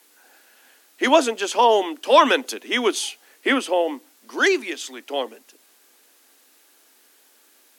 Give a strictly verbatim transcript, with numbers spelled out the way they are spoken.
He wasn't just home tormented. He was, he was home grievously tormented.